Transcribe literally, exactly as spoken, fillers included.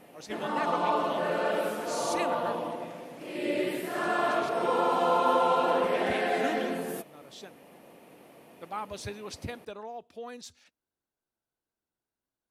or he will never become a sinner. Not a sinner. The Bible says he was tempted at all points